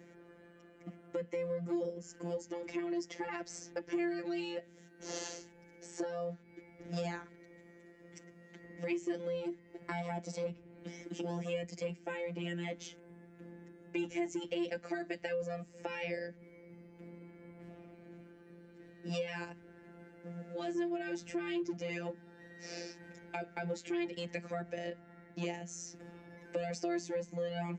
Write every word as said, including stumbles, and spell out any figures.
But they were ghouls. Ghouls don't count as traps, apparently. So, yeah. Recently, I had to take, well, he had to take fire damage because he ate a carpet that was on fire. Yeah, wasn't what I was trying to do. I, I was trying to eat the carpet, yes, but our sorceress lit it on